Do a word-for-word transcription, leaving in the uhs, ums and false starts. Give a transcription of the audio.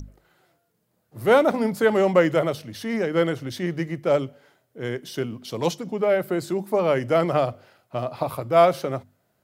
ואנחנו נמצאים היום בעידן השלישי, העידן השלישי דיגיטל של שלוש נקודה אפס, שהוא כבר העידן החדש.